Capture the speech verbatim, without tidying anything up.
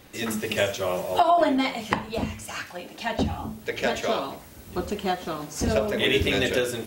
It's the catch-all. Oh, and that, yeah, exactly, the catch-all. The catch-all. What's a catch-all? So anything that doesn't